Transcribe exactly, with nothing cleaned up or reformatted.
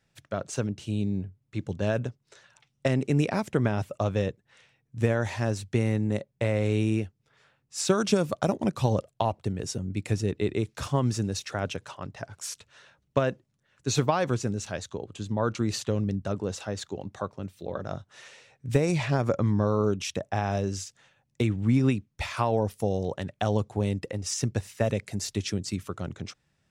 about seventeen people dead. And in the aftermath of it, there has been a surge of, I don't want to call it optimism because it, it, it comes in this tragic context. But the survivors in this high school, which is Marjory Stoneman Douglas High School in Parkland, Florida, they have emerged as a really powerful and eloquent and sympathetic constituency for gun control.